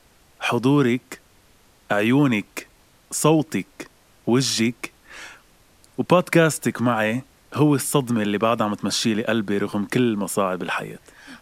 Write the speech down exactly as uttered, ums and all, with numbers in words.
حضورك، عيونك، صوتك، وجهك، وبودكاستك معي هو الصدمة اللي بعد عم تمشي لي قلبي رغم كل مصاعب الحياة.